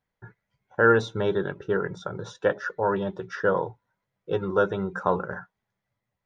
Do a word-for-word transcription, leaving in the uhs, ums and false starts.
Harris made an appearance on the sketch-oriented show "In Living Color".